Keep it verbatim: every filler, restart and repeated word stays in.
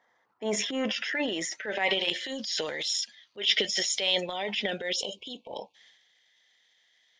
These huge trees provided a food source which could sustain large numbers of people.